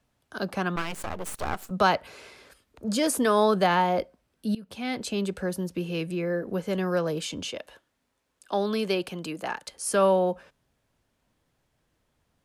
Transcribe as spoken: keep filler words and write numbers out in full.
uh, kind of my side of stuff. But just know that you can't change a person's behavior within a relationship. Only they can do that. So